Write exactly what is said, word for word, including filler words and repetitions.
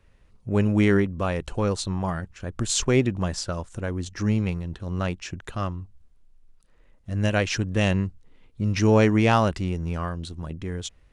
When wearied by a toilsome march, I persuaded myself that I was dreaming until night should come, and that I should then enjoy reality in the arms of my dearest.